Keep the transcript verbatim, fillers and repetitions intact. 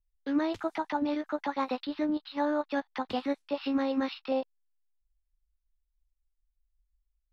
うまいこと止めることができずに地表をちょっと削ってしまいまして、